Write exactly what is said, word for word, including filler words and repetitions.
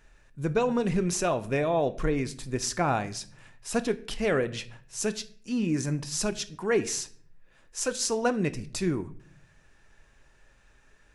The bellman himself they all praised to the skies. Such a carriage, such ease and such grace! Such solemnity, too!